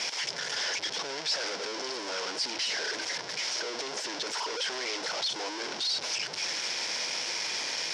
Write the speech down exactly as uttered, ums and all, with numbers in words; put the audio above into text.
Players have ability and violence each turn. Building through difficult terrain costs more moves.